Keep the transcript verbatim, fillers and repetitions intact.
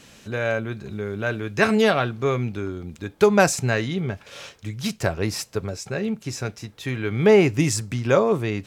La, le, le, la, le dernier album de, de Thomas Naïm, du guitariste Thomas Naïm, qui s'intitule May This Be Love, et